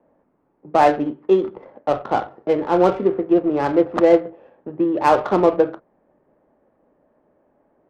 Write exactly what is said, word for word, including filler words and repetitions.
by the Eight of Cups. And I want you to forgive me, I misread the outcome of the